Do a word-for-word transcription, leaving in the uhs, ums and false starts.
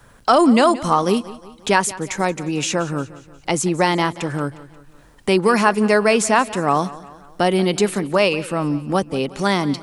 "Oh no, Polly," Jasper tried to reassure her as he ran after her. They were having their race after all, but in a different way from what they had planned.